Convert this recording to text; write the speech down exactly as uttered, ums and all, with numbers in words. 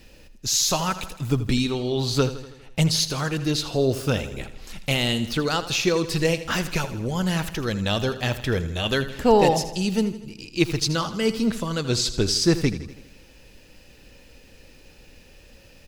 socked the Beatles and started this whole thing. And throughout the show today, I've got one after another after another. Cool. That's even, if it's not making fun of a specific